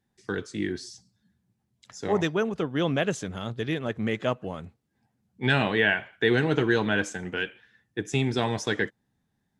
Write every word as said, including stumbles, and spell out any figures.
for its use. So oh, they went with a real medicine, huh? They didn't like make up one. No, yeah, they went with a real medicine, but it seems almost like a